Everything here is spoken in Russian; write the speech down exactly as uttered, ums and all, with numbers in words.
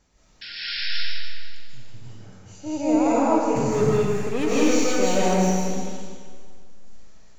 сериал третья часть.